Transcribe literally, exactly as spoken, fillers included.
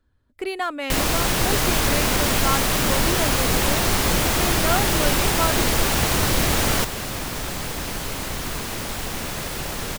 નોકરીના મેનૂમાં કોઈ સિક્રેટ સ્વાદ શોધી રહ્યો હતો તે ન જોઈને મારું